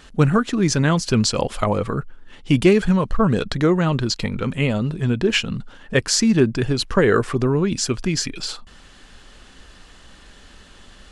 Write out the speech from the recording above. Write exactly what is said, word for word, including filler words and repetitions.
When Hercules announced himself, however, he gave him a permit to go round his kingdom and, in addition, acceded to his prayer for the release of Theseus.